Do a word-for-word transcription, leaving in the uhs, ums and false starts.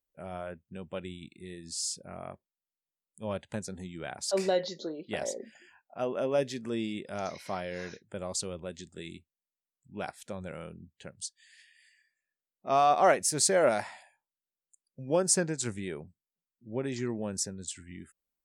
uh, nobody is. Uh, well, it depends on who you ask. Allegedly fired. Yes, uh, allegedly uh, fired, but also allegedly left on their own terms. Uh, all right, so Sarah, one sentence review. What is your one sentence review?